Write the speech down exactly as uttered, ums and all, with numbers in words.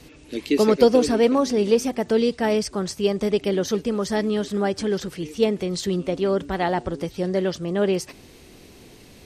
Como todos sabemos, la Iglesia Católica es consciente de que en los últimos años no ha hecho lo suficiente en su interior para la protección de los menores.